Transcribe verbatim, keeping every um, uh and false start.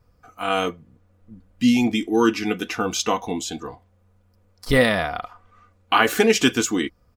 uh, being the origin of the term Stockholm Syndrome. Yeah. I finished it this week.